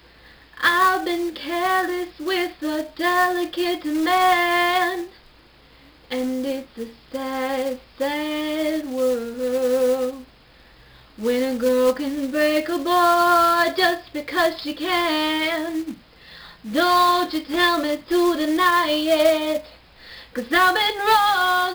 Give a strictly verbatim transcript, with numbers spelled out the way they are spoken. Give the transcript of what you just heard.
I've been careless with a delicate man, and it's a sad, sad world when a girl can break a boy just because she can. Don't you tell me to deny it, 'cause I've been wrong.